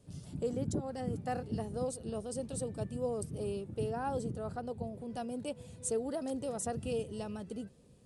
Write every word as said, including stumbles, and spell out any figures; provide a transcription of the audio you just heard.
El hecho ahora de estar las dos, los dos centros educativos eh, pegados y trabajando conjuntamente seguramente va a hacer que la matrícula